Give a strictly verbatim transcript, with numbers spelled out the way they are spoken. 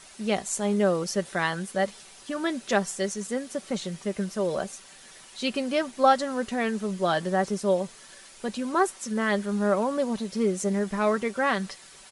"Yes, I know," said Franz, "that human justice is insufficient to console us. She can give blood in return for blood, that is all. But you must demand from her only what it is in her power to grant."